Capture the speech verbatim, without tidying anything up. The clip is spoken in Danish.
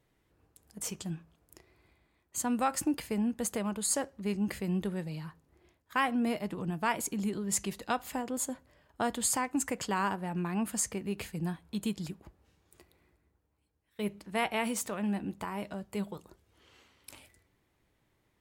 Artiklen. Som voksen kvinde bestemmer du selv, hvilken kvinde du vil være. Regn med, at du undervejs i livet vil skifte opfattelse, og at du sagtens skal klare at være mange forskellige kvinder i dit liv. Rit, hvad er historien mellem dig og det råd?